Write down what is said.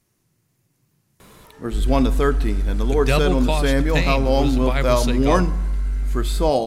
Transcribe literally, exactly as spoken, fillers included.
Verses one to thirteen. And the Lord said unto Samuel, How long wilt thou mourn for Saul?